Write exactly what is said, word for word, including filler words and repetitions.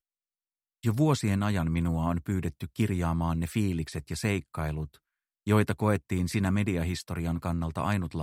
Jo vuosien ajan minua on pyydetty kirjaamaan ne fiilikset ja seikkailut, joita koettiin sinä mediahistorian kannalta ainutlaatuisina